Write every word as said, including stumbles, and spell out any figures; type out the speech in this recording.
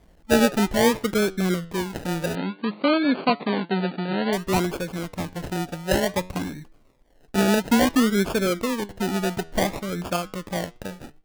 though he composed a great many Greeks and Rome, he solely speculated with myriad blemishes and accomplishments of variable kind, and in its nothing considerable was to either depress or exalt their character.